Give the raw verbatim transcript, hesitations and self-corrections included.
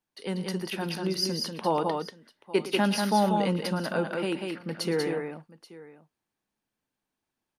into the translucent pod, it transformed into an opaque material.